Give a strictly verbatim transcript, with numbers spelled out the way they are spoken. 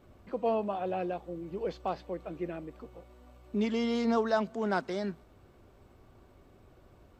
Hindi ko pa maalala kung U S passport ang ginamit ko po. Nililinaw lang po natin.